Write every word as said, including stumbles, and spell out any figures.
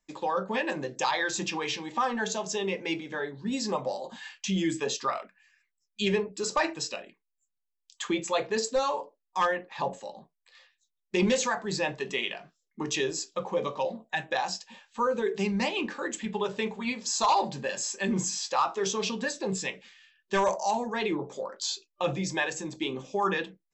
chloroquine and the dire situation we find ourselves in, it may be very reasonable to use this drug, even despite the study. Tweets like this, though, aren't helpful. They misrepresent the data, which is equivocal at best. Further, they may encourage people to think we've solved this and stopped their social distancing. There are already reports of these medicines being hoarded